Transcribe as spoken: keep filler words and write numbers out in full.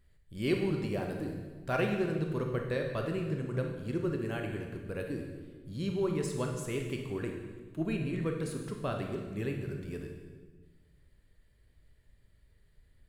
ஏவூர்தியானது தரையிலிருந்து புறப்பட்ட பதினைந்து நிமிடம் இருபது வினாடிகளுக்குப் பிறகு ஈஓஎஸ் ஒன் செயற்கைக்கோளை புவி நீள்வட்ட சுற்றுப்பாதையில் நிலைநிறுத்தியது.